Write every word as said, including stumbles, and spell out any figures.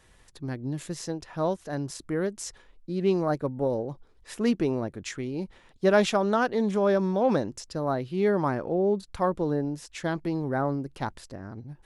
to magnificent health and spirits, eating like a bull, sleeping like a tree, yet I shall not enjoy a moment till I hear my old tarpaulins tramping round the capstan.